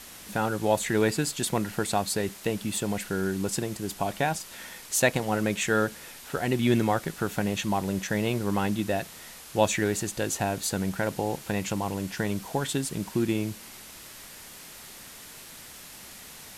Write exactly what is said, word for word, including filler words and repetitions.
founder of Wall Street Oasis. Just wanted to first off say thank you so much for listening to this podcast. Second, wanted to make sure for any of you in the market for financial modeling training, remind you that Wall Street Oasis does have some incredible financial modeling training courses, including